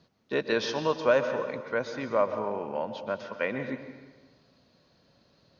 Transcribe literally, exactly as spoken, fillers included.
Dit is zonder twijfel een kwestie waarvoor we ons met verenigde